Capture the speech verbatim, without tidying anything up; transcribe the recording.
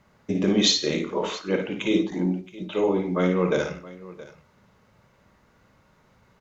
made the mistake of replicating the key drawing by Rodin.